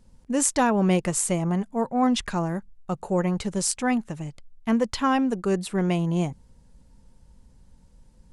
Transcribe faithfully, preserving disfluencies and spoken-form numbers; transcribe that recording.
This dye will make a salmon or orange color according to the strength of it and the time the goods remain in.